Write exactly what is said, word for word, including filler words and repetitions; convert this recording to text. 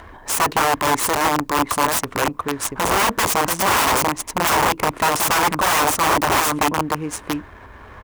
said Labour inclusively, inclusively. As Labour says, it's now he can feel so good under his feet.